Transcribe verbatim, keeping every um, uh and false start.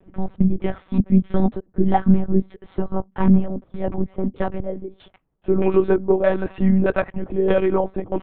Pense militaire si puissante que l'armée russe sera anéantie à Bruxelles, Kabelazik. Selon Joseph Borrell, si une attaque nucléaire est lancée contre